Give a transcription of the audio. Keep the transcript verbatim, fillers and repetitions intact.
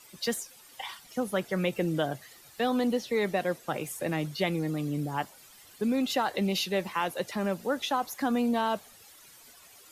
it just feels like you're making the film industry a better place, and I genuinely mean that. The Moonshot Initiative has a ton of workshops coming up.